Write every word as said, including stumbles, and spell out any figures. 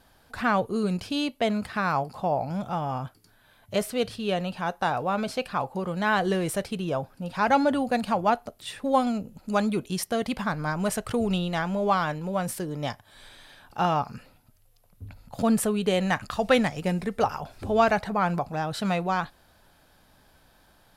ข่าวอื่นที่เป็นข่าวของเอ่อเอสเวเทียนะคะแต่ว่าไม่ใช่ข่าวโคโรนาเลยซะทีเดียวนะคะเรามาดูกันค่ะว่าช่วงวันหยุดอีสเตอร์ที่ผ่านมาเมื่อสักครู่นี้นะเมื่อวานเมื่อวันซืนเนี่ยคนสวีเดนน่ะเขาไปไหนกันหรือเปล่าเพราะว่ารัฐบาลบอกแล้วใช่ไหมว่า